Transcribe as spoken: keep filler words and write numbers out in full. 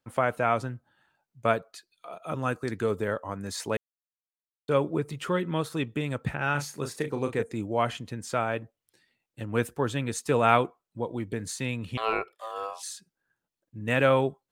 five thousand, but uh, unlikely to go there on this slate. So with Detroit mostly being a pass, let's take a look at the Washington side. And with Porzingis still out, what we've been seeing here is Neto